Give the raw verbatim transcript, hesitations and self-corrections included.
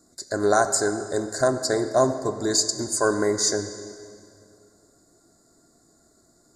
and Latin and contain unpublished information.